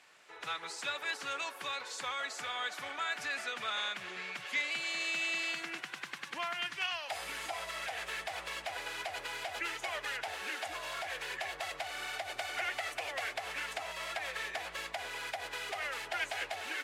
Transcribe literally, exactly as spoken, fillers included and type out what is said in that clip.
I'm a selfish little fuck, sorry, sorry for my gentleman king. Wanna go? You told me, you told me, you told me, you told me, you told me, we're busy, you